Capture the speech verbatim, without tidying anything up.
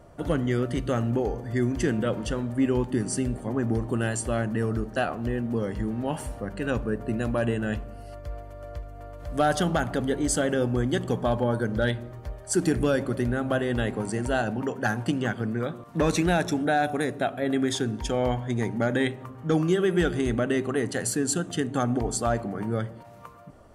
Nếu còn nhớ thì toàn bộ hiệu ứng chuyển động trong video tuyển sinh khóa mười bốn của Nightslide đều được tạo nên bởi hiệu ứng Morph và kết hợp với tính năng ba D này. Và trong bản cập nhật Insider mới nhất của PowerPoint gần đây, sự tuyệt vời của tính năng ba D này còn diễn ra ở mức độ đáng kinh ngạc hơn nữa. Đó chính là chúng ta có thể tạo animation cho hình ảnh ba D, đồng nghĩa với việc hình ảnh ba D có thể chạy xuyên suốt trên toàn bộ slide của mọi người.